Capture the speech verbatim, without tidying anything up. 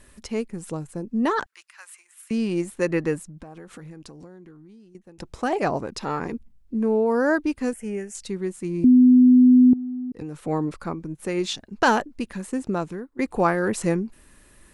take his lesson, not because he sees that it is better for him to learn to read than to play all the time, nor because he is to receive in the form of compensation, but because his mother requires him